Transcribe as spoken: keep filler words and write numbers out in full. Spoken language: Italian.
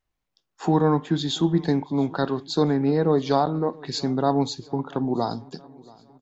Furono chiusi subito in un carrozzone nero e giallo che sembrava un sepolcro ambulante.